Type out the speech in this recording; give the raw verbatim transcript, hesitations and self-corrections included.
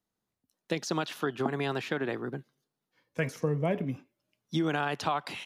Thanks so much for joining me on the show today, Ruben. Thanks for inviting me. You and I talk